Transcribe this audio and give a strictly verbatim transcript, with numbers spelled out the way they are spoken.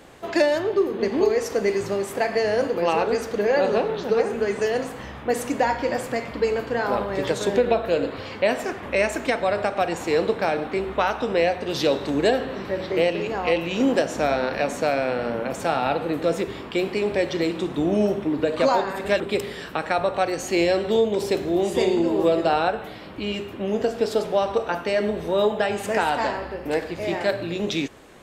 Trocando depois, uhum. quando eles vão estragando, mais claro. uma vez por ano, uhum, de dois uhum. em dois anos, mas que dá aquele aspecto bem natural. Não, né, fica super bacana. Essa, essa que agora está aparecendo, Carmen, tem quatro metros de altura. É, é linda essa, essa, essa árvore. Então, assim, quem tem um pé direito duplo, daqui claro. a pouco fica... Porque acaba aparecendo no segundo andar e muitas pessoas botam até no vão da escada, da escada. Né, que é. fica lindíssimo.